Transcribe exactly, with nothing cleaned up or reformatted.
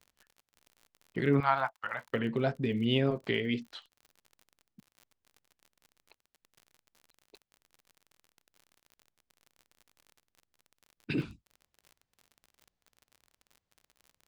Yo creo que una de las peores películas de miedo que he visto.